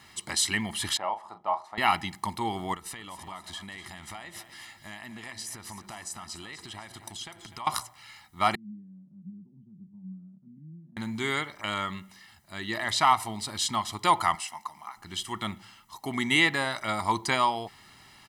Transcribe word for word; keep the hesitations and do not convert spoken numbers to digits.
Dat is best slim op zichzelf gedacht. Van, ja, die kantoren worden veelal gebruikt tussen negen en vijf. Uh, en de rest van de tijd staan ze leeg. Dus hij heeft een concept bedacht waarin en een deur um, uh, je er 's avonds en 's nachts hotelkamers van kan maken. Dus het wordt een gecombineerde uh, hotel